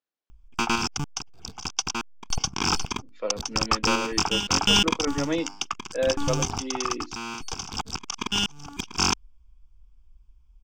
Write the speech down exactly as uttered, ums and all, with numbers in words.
Fala com minha mãe dela aí, voltando, tá procurando minha mãe, é, fala que